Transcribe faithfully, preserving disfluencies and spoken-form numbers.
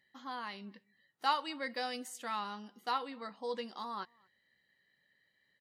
behind. Thought we were going strong, thought we were holding on.